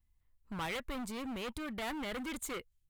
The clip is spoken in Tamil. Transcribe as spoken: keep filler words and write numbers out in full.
மழை பெஞ்சு மேட்டூர் டேம் நிறைஞ்சிடுச்சு.